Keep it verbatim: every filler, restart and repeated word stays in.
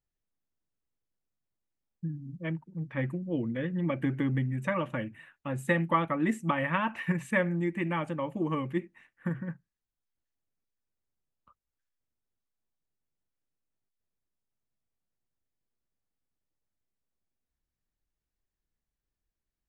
Ừ, em cũng thấy cũng ổn đấy, nhưng mà từ từ mình chắc là phải ờ, xem qua cái list bài hát xem như thế nào cho nó phù hợp ý.